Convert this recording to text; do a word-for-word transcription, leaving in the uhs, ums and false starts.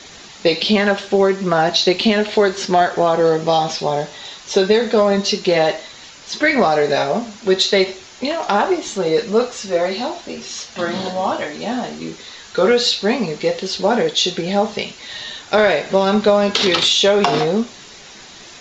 They can't afford much. They can't afford Smart Water or Boss Water. So they're going to get spring water, though, which they, you know, obviously it looks very healthy. Spring water, yeah. You go to a spring, you get this water. It should be healthy. All right, well, I'm going to show you